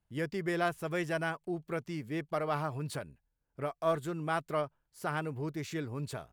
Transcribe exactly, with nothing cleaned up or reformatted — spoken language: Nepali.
यतिबेला सबैजना ऊप्रति बेपरवाह हुन्छन् र अर्जुन मात्र सहानुभूतिशील हुन्छ।